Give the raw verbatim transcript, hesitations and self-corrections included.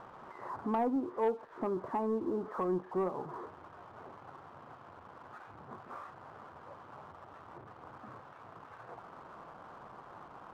Mighty oaks from tiny acorns grow.